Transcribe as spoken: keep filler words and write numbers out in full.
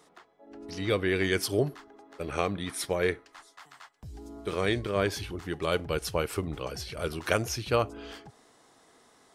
Die Liga wäre jetzt rum. Dann haben die zwei dreiunddreißig und wir bleiben bei zwei fünfunddreißig. Also ganz sicher